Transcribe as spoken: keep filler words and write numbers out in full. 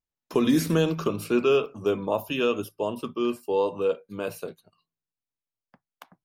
Policemen consider the Mafia responsible for the massacre.